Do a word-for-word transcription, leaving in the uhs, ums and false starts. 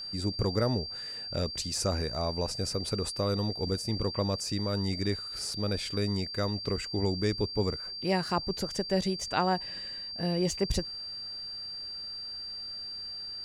programu přísahy a vlastně jsem se dostal jenom k obecným proklamacím a nikdy jsme nešli nikam trošku hlouběji pod povrch. Já chápu, co chcete říct, ale jestli před